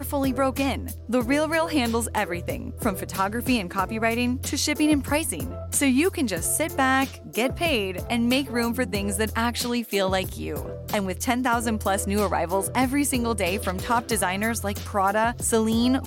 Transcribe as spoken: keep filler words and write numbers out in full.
fully broke in. The RealReal handles everything from photography and copywriting to shipping and pricing, so you can just sit back, get paid, and make room for things that actually feel like you. And with ten thousand plus new arrivals every single day from top designers like Prada, Celine,